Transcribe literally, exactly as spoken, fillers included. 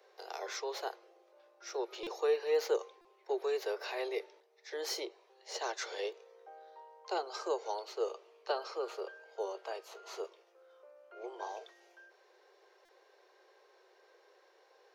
而疏散，树皮灰黑色，不规则开裂，枝细下垂，淡褐黄色、淡褐色或带紫色，无毛。